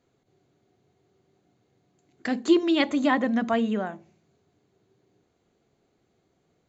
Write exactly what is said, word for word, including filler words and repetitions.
каким меня ты ядом напоила